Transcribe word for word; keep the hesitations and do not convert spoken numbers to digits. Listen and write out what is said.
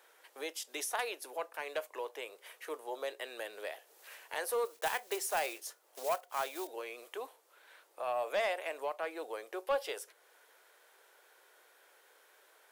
which decides what kind of clothing should women and men wear. And so that decides what are you going to uh, wear and what are you going to purchase.